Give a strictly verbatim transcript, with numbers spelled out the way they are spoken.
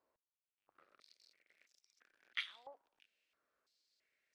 Ow.